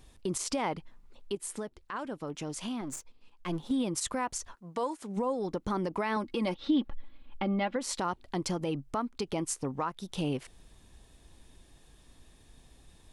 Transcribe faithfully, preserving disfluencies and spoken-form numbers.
Instead, it slipped out of Ojo's hands, and he and Scraps both rolled upon the ground in a heap and never stopped until they bumped against the rocky cave.